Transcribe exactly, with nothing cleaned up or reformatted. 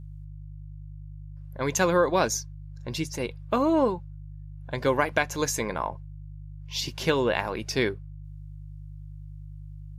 And we tell her it was. And she'd say, "Oh," and go right back to listening and all. She killed Allie, too.